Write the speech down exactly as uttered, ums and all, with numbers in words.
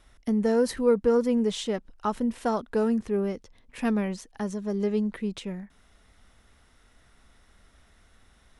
and those who were building the ship often felt going through it tremors as of a living creature.